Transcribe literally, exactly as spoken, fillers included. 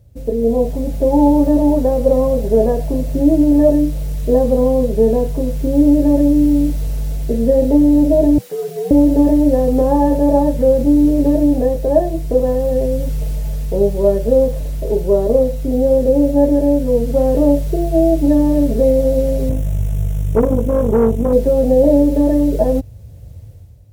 Primo couteau, la branche de la coutinerie, la branche de la coutinerie. Je liverai, liverai à Madras, je liverai ma soleil. On voit, on voit rossignol, on voit rossignol. On voit rossignol,